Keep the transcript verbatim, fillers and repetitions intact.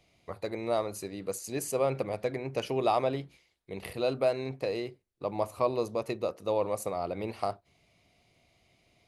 محتاج ان انا اعمل سي في، بس لسه بقى انت محتاج ان انت شغل عملي، من خلال بقى ان انت ايه لما تخلص بقى تبدأ تدور مثلا على منحة.